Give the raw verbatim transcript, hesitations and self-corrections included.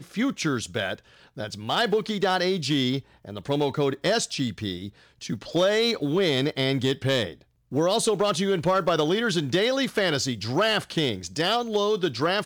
futures bet. That's my bookie dot a g and the promo code S G P to play, win, and get paid. We're also brought to you in part by the leaders in daily fantasy, DraftKings. Download the DraftKings